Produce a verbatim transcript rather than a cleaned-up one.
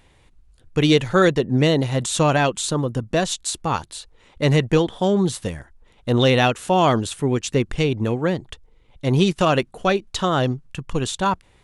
But he had heard that men had sought out some of the best spots and had built homes there and laid out farms for which they paid no rent, and he thought it quite time to put a stop.